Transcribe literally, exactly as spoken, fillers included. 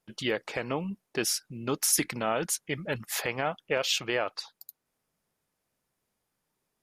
die Erkennung des Nutzsignals im Empfänger erschwert.